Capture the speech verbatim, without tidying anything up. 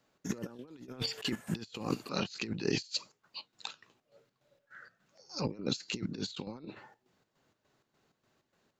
But I'm gonna just skip this one. I'll skip this. I'm gonna skip this one.